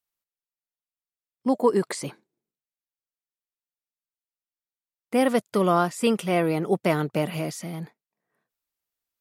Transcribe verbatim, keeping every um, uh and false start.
Luku yksi. Tervetuloa Sinclairien upeaan perheeseen.